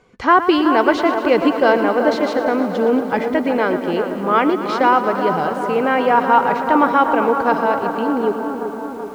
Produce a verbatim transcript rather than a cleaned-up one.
तथापि नवषष्ट्यधिक नवदशशतं जून् अष्ट दिनाङ्के माणिक् शा वर्यः सेनायाः अष्टमः प्रमुखः इति नियुक्तः।